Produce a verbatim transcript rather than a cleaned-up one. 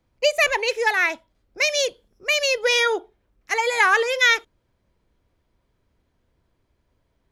นี่เส้นแบบนี้คืออะไรไม่มีไม่มีวิวอะไรเลยเหรอหรือยังไง